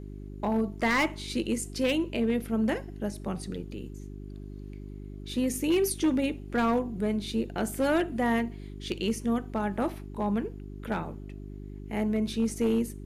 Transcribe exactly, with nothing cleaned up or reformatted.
or that she is staying away from the responsibilities. She seems to be proud when she asserts that she is not part of common crowd, and when she says